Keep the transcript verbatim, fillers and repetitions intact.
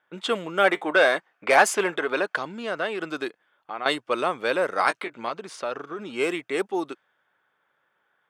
கொஞ்சம் முன்னாடி கூட கேஸ் சிலிண்டர் விலை கம்மியா தான் இருந்தது. ஆனா இப்பல்லாம் விலை ராக்கெட் மாதிரி சர்ருன்னு ஏறிட்டே போகுது.